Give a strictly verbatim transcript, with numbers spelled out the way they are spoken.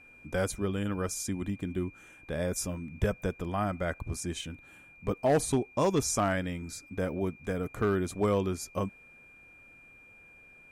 That's really interesting to see what he can do to add some depth at the linebacker position. But also other signings that would that occurred as well as uh,